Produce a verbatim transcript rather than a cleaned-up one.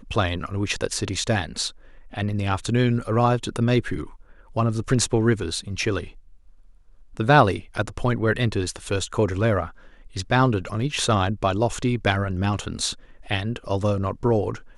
the plain on which that city stands, and in the afternoon arrived at the Maipú, one of the principal rivers in Chile. The valley, at the point where it enters the first Cordillera, is bounded on each side by lofty, barren mountains, and, although not broad,